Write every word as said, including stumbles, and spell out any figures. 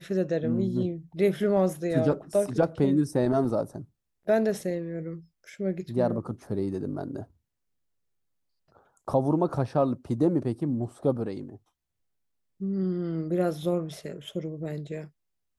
Nefret ederim. Mhm. İyi, reflüm azdı ya. O Sıcak kadar kötü sıcak ki. peynir sevmem zaten. Ben de sevmiyorum. Hoşuma gitmiyor. Diyarbakır çöreği dedim ben de. Kavurma kaşarlı pide mi peki, muska böreği mi? Hmm, biraz zor bir şey, soru bu bence.